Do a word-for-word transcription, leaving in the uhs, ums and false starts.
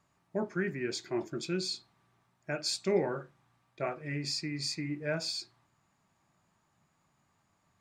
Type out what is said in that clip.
or previous conferences at store dot A C C S